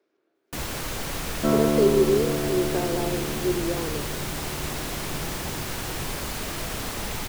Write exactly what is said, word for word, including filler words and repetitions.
Протоиерей Николай Гурьянов.